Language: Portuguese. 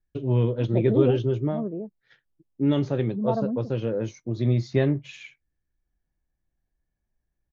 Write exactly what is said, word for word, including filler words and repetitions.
o- as Até ligadoras dias, nas não mãos. dias. Não necessariamente. Ou, Demora se- ou muito. seja, as- os iniciantes